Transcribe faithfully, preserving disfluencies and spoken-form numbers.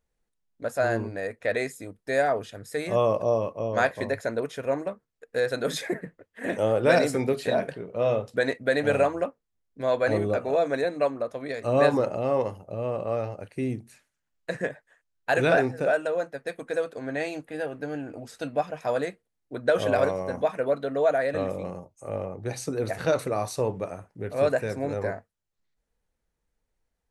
امم. مثلا كراسي وبتاع وشمسيه، اه اه اه معاك في اه ايدك سندوتش الرمله. آه، سندوتش اه لا، بانيه ب- سندوتش ال- اكل، اه. بانيه بانيه اه بالرمله. ما هو بانيه بيبقى الله. جواه مليان رمله، طبيعي اه ما لازم. اه اه اه اكيد. عارف لا بقى احساس بقى انت. اللي هو انت بتاكل كده وتقوم نايم كده قدام ال- وصوت البحر حواليك، والدوشه اللي حواليك صوت اه البحر برضه اللي هو العيال اللي فيه. اه اه بيحصل ارتخاء يعني في الاعصاب بقى، اه ده احساس بارتخاء بتبقى- ممتع.